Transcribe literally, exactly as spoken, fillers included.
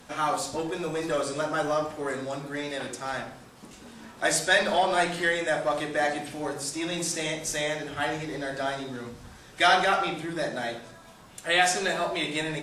the house, open the windows, and let my love pour in one grain at a time. I spend all night carrying that bucket back and forth, stealing sand and hiding it in our dining room. God got me through that night. I asked him to help me again and again.